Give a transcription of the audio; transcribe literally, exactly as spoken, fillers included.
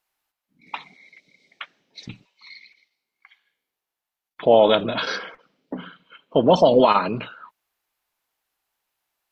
พอกันนะผมว่าของหวาน